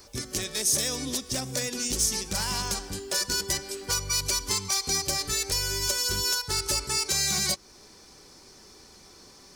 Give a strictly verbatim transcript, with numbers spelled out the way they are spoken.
y te deseo mucha felicidad.